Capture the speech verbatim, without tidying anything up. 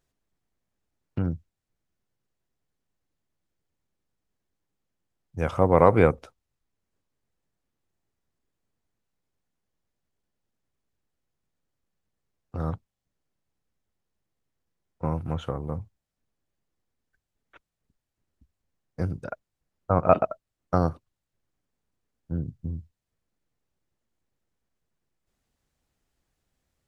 مم. يا خبر ابيض. اه. اه ما شاء الله. انت. اه اه. اه. مم. مم.